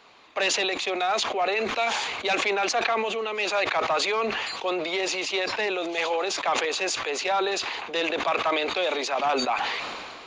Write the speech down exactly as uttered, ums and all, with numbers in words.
preseleccionadas cuarenta y al final sacamos una mesa de catación con diecisiete de los mejores cafés especiales del departamento de Risaralda.